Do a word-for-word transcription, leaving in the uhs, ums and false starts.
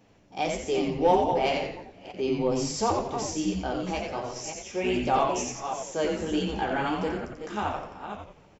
As they walked back, they were shocked to see a pack of stray dogs circling around the car.